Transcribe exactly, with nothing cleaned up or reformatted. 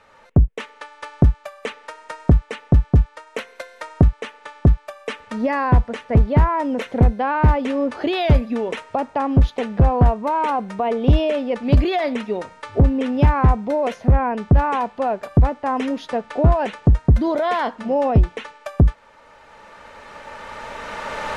Я постоянно страдаю хренью, потому что голова болеет мигренью. У меня обосран тапок, потому что кот дурак мой.